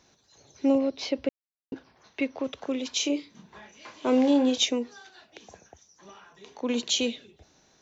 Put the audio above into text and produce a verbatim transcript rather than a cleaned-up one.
Ну вот все пекут куличи, а мне нечем куличи.